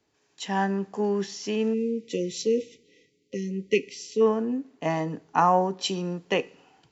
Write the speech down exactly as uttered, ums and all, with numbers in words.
Chan Khun Sing Joseph Tan Teck Soon and Oon Jin Teik